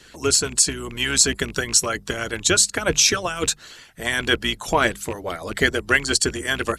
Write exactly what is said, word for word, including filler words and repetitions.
listen to music and things like that, and just kind of chill out and uh, be quiet for a while. Okay, that brings us to the end of our